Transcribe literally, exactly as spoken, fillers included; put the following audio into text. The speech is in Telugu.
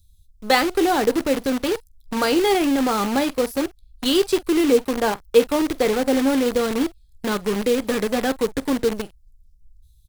బ్యాంకులో అడుగు పెడుతుంటే మైనర్ అయిన మా అమ్మాయి కోసం ఏ చిక్కులు లేకుండా అకౌంట్ తెరవగలనో లేదో అని నా గుండె దడదడా కొట్టుకుంటుంది.